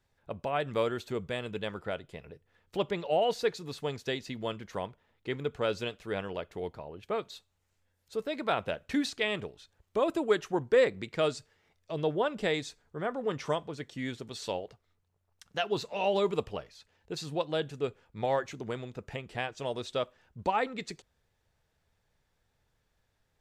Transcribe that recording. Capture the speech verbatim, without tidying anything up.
of Biden voters to abandon the Democratic candidate. Flipping all six of the swing states he won to Trump, giving the president three hundred electoral college votes. So think about that. Two scandals, both of which were big because on the one case, remember when Trump was accused of assault? That was all over the place. This is what led to the march with the women with the pink hats and all this stuff. Biden gets accused.